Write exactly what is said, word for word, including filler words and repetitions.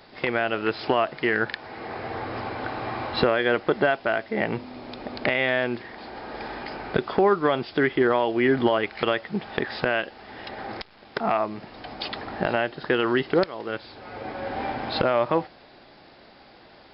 came out of this slot here. So I got to put that back in. And the cord runs through here all weird like, but I can fix that. Um, and I just got to rethread all this. So hope